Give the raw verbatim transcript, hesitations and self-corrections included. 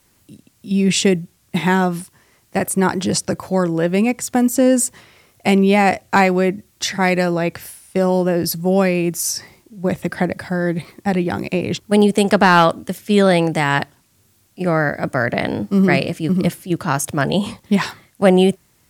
you should have, that's not just the core living expenses. And yet I would try to like fill those voids with a credit card at a young age. When you think about the feeling that you're a burden, mm-hmm. right? If you, mm-hmm. if you cost money. Yeah. When you